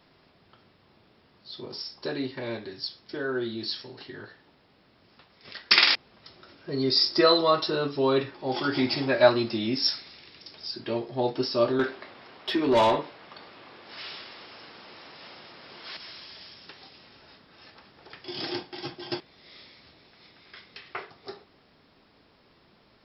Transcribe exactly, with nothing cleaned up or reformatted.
So a steady hand is very useful here. And you still want to avoid overheating the L E Ds, so don't hold the solder too long.